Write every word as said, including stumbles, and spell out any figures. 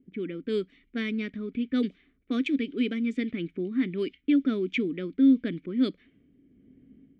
chủ đầu tư và nhà thầu thi công, Phó Chủ tịch Ủy ban nhân dân thành phố Hà Nội yêu cầu chủ đầu tư cần phối hợp